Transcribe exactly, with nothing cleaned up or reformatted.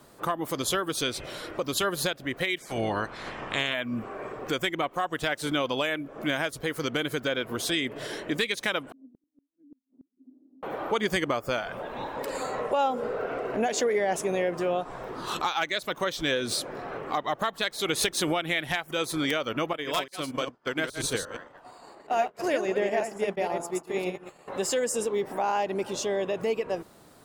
Carmel for the services, but the services have to be paid for. And the thing about property taxes, no, the land you know, has to pay for the benefit that it received. You think it's kind of... What do you think about that? Well, I'm not sure what you're asking there, Abdul. I, I guess my question is, our, our property tax sort of six in one hand, half dozen in the other. Nobody likes them, but they're necessary. Uh, clearly, there has to be a balance between the services that we provide and making sure that they get the